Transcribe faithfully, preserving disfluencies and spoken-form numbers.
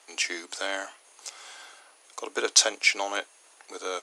tube there. Got a bit of tension on it with a